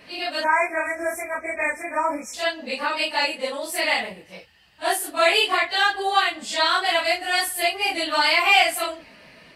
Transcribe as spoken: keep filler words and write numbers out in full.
विधायक रविंद्र सिंह अपने पैतृक गांव हिस्टन बिघा में कई दिनों से रह रहे थे। इस बड़ी घटना को अंजाम रविंद्र सिंह ने दिलवाया है।